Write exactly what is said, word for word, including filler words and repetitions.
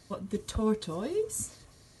What, the tortoise?